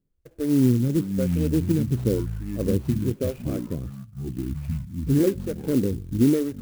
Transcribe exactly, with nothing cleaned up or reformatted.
Bringing you another special edition episode of our Secret Yourself podcast. In late September, you may recall